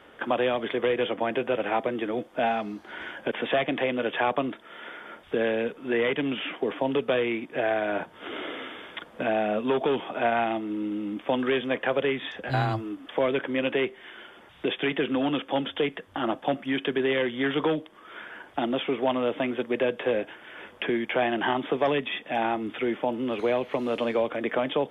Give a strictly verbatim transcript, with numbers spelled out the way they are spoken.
committee obviously very disappointed that it happened. You know, um, it's the second time that it's happened. The the items were funded by uh, uh, local um, fundraising activities um, mm. for the community. The street is known as Pump Street, and a pump used to be there years ago. And this was one of the things that we did to to try and enhance the village um, through funding as well from the Donegal County Council.